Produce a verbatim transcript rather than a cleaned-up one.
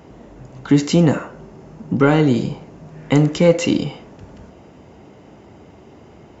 Christina, Briley, and Katie.